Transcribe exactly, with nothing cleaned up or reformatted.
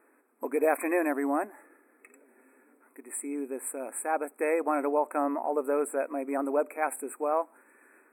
Well, good afternoon, everyone. Good to see you this uh, Sabbath day. Wanted to welcome all of those that may be on the webcast as well.